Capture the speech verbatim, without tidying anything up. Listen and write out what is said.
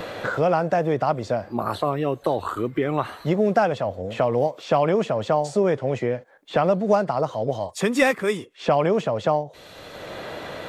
荷兰带队打比赛，马上要到河边了。一共带了小红、小罗、小刘、小肖四位同学，想着不管打得好不好，成绩还可以。小刘、小肖。